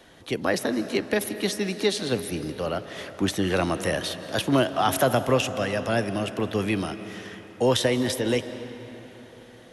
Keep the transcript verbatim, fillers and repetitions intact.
Και μάλιστα και πέφτει και στη δική σας ευθύνη τώρα που είστε γραμματέας. Ας πούμε αυτά τα πρόσωπα, για παράδειγμα, ως πρώτο βήμα, όσα είναι στελέχη